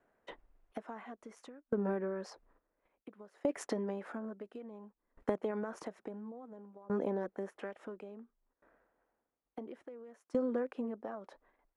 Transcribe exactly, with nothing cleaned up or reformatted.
if I had disturbed the murderers. It was fixed in me from the beginning that there must have been more than one in at this dreadful game. And if they were still lurking about,